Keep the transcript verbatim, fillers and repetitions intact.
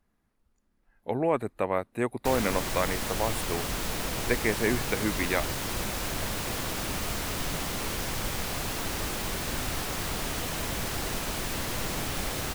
On luotettava, että joku toinen ottaa niistä vastuun, tekee se yhtä hyvin ja